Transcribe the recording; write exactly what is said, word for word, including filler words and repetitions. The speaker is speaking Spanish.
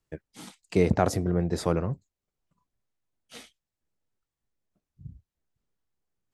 que estar simplemente solo, ¿no?